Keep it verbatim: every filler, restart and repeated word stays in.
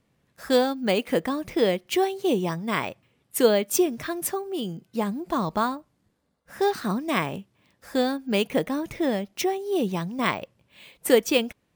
喝美可高特专业羊奶，做健康聪明羊宝宝。喝好奶，喝美可高特专业羊奶，做健康